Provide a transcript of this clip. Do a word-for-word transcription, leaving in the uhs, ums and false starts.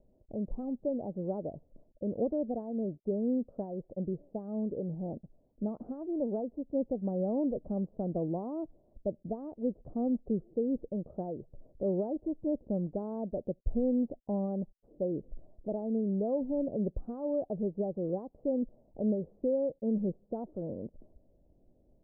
and count them as rubbish, in order that I may gain Christ and be found in him, not having the righteousness of my own that comes from the law, but that which comes through faith in Christ, the righteousness from God that depends on faith, that I may know him in the power of his resurrection and may share in his sufferings,